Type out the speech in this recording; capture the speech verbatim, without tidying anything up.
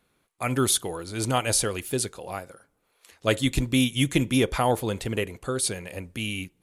underscores is not necessarily physical either. Like you can be, you can be a powerful, intimidating person and be